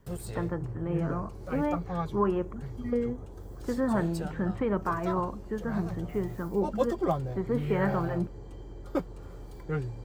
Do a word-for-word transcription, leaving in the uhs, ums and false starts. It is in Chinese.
等等之类的咯。因为我也不是就是很纯粹的 bio， 就是很纯粹的生物，不是只是学那种人。